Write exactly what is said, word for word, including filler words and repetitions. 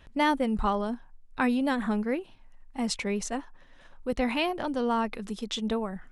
"Now then, Paula, are you not hungry?" asked Teresa, with her hand on the lock of the kitchen door.